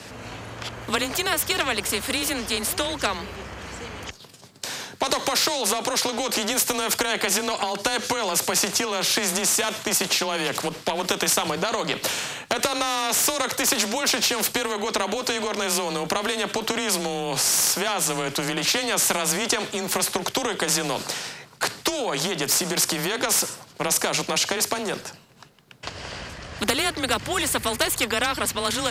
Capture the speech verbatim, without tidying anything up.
Валентина Аскерова, Алексей Фризин. День с толком. Поток пошел. За прошлый год единственное в крае казино «Алтай Пэлас» посетило шестьдесят тысяч человек. Вот по вот этой самой дороге. Это на сорок тысяч больше, чем в первый год работы игорной зоны. Управление по туризму связывает увеличение с развитием инфраструктуры казино. Кто едет в сибирский Вегас, расскажут наши корреспонденты. Вдали от мегаполиса в Алтайских горах расположилась